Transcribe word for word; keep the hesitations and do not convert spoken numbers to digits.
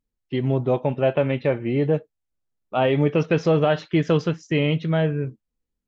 que mudou completamente a vida. Aí muitas pessoas acham que isso é o suficiente, mas